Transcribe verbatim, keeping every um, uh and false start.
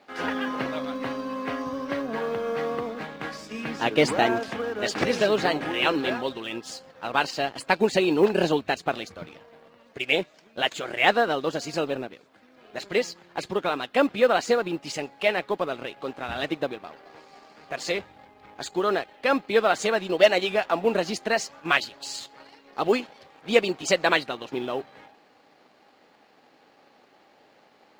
Aquest any, després de dos anys realment molt dolents, el Barça està aconseguint uns resultats per la història. Primer, la xorreada del dos a sis al Bernabéu. Després, es proclama campió de la seva vint-i-cinquena Copa del Rei contra l'Atlètic de Bilbao. Tercer, es corona campió de la seva dinovena Lliga amb uns registres màgics. Avui, dia vint-i-set de maig del dos mil nou,